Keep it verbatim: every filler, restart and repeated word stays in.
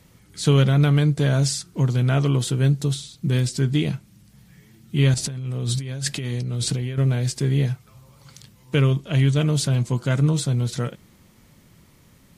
Soberanamente has ordenado los eventos de este día y hasta en los días que nos trajeron a este día. Pero ayúdanos a enfocarnos en nuestra